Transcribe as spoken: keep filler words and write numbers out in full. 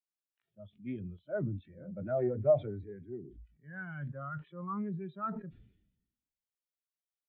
Just me and the servants here, but now your daughter's here, too. Yeah, Doc, so long as this octopus...